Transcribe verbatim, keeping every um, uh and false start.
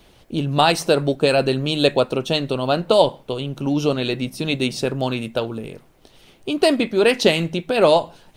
Il Meisterbuch era del millequattrocentonovantotto, incluso nelle edizioni dei Sermoni di Taulero. In tempi più recenti, però,